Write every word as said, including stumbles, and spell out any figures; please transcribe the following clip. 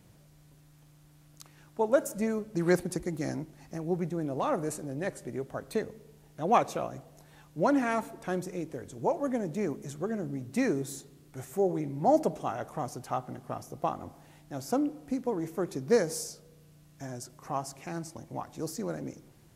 Well, let's do the arithmetic again, and we'll be doing a lot of this in the next video, part two. Now watch, shall I? one half times eight thirds. What we're going to do is we're going to reduce before we multiply across the top and across the bottom. Now some people refer to this as cross-canceling. Watch, you'll see what I mean.